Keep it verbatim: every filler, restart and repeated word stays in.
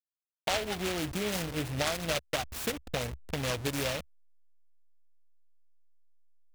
all we're really doing is lining up that sync point from our video